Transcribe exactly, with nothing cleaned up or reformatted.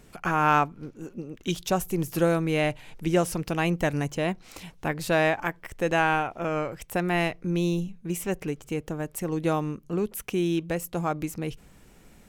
a ich častým zdrojom je, videl som to na internete, takže ak teda uh, chceme my vysvetliť tieto veci ľuďom ľudsky, bez toho, aby sme ich